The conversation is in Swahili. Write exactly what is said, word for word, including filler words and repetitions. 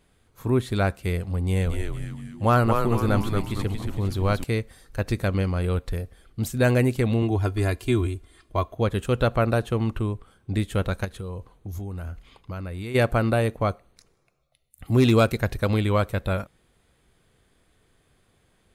furushi lake mwenyewe. Mwanafunzi na mshirikishe mkufunzi wake katika mema yote. Msidanganyike, Mungu hadhihakiwi, kwa kuwa chochote apandacho mtu ndicho atakachovuna. Maana yeye apandaye kwa mwili wake katika mwili wake ata